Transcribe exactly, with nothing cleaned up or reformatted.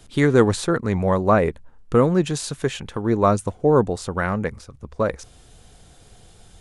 Here there was certainly more light, but only just sufficient to realize the horrible surroundings of the place.